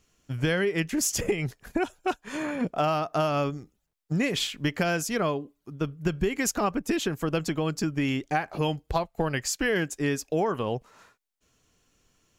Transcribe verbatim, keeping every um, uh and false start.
very interesting uh, um, niche, because, you know, the, the biggest competition for them to go into the at-home popcorn experience is Orville.